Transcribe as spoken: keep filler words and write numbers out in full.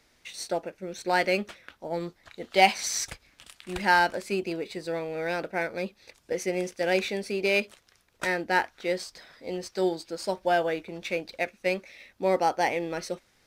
should stop it from sliding. On your desk, you have a C D, which is the wrong way around apparently, but it's an installation C D, and that just installs the software where you can change everything. More about that in my software.